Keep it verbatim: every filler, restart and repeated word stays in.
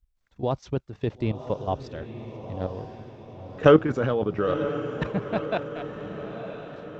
What's with the fifteen foot lobster? You know, coke is a hell of a drug.